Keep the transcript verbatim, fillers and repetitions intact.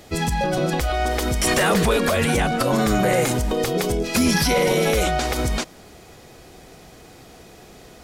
Stabwe kwa liya kombe D J